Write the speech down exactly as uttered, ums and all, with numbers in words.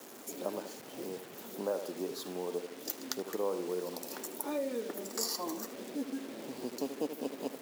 I'm gonna, yeah, I'm gonna have to get some more of that. You put all your weight on them.